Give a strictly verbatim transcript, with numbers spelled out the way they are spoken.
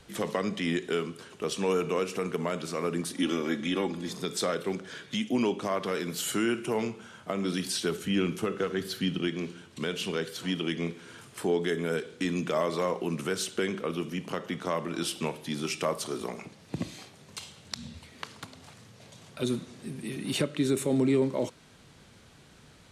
Verband, die äh, das neue Deutschland, gemeint ist allerdings Ihre Regierung, nicht eine Zeitung, die UNO-Charta ins Feuilleton angesichts der vielen völkerrechtswidrigen, menschenrechtswidrigen Vorgänge in Gaza und Westbank. Also wie praktikabel ist noch diese Staatsräson? Also ich habe diese Formulierung auch